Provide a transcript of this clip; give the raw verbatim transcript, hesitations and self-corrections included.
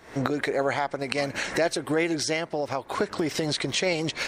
good could ever happen again. That's a great example of how quickly things can change